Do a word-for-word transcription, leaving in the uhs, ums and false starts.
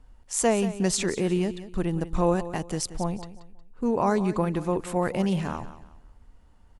Say, Mister Idiot, put in the poet at this point, who are you going to vote for anyhow?